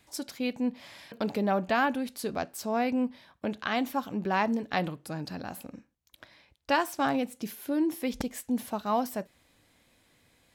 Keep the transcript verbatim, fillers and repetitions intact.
zu treten und genau dadurch zu überzeugen und einfach einen bleibenden Eindruck zu hinterlassen. Das waren jetzt die fünf wichtigsten Voraussetzungen.